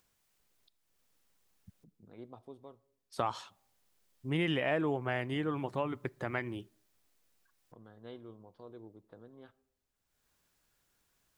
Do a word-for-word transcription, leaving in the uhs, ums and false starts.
نجيب محفوظ برضه. صح. مين اللي قال وما ينيل المطالب بالتمني؟ وما نيل المطالب بالتمني.